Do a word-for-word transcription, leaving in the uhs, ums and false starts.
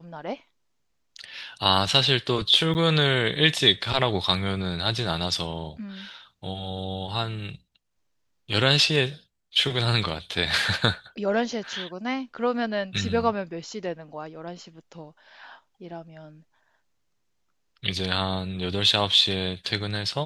날에? 아, 사실 또 출근을 일찍 하라고 강요는 하진 않아서, 음. 어, 한 열한 시에 출근하는 것 같아. 열한 시에 출근해? 그러면은 집에 음, 가면 몇 시 되는 거야? 열한 시부터 일하면. 이제 한 여덟 시, 아홉 시에 퇴근해서